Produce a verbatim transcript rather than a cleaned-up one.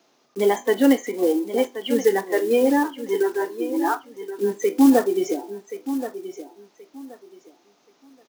Nella stagione seguente Nella stagione chiuse la carriera della Gardina in seconda divisione. In seconda divisione. In seconda divisione.